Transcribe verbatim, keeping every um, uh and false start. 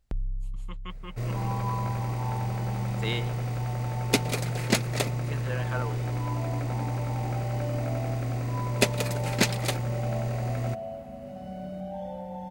Sí. ¿Qué será Halloween?